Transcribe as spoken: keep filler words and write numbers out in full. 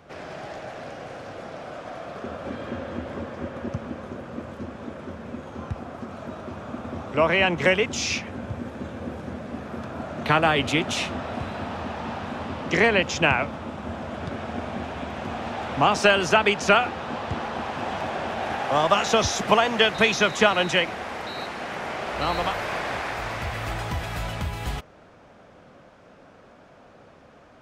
Florian Grilic. Kalajic. Grilic now. Marcel Sabitzer. Well, that's a splendid piece of challenging.